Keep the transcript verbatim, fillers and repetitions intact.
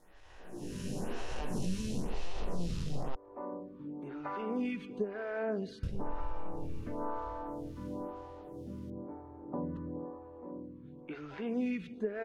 leave the sleep. You leave the